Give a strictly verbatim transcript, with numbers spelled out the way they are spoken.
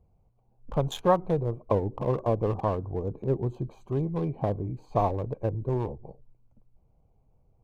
Constructed of oak or other hardwood, it was extremely heavy, solid, and durable.